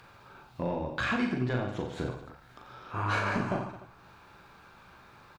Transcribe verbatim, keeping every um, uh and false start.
어, 칼이 등장할 수 없어요. 아.